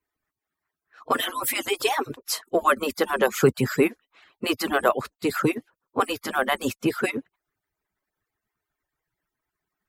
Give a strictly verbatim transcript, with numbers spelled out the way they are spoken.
Och när de fyllde jämnt år nittonhundrasjuttiosju, nittonhundraåttiosju och nittonhundranittiosju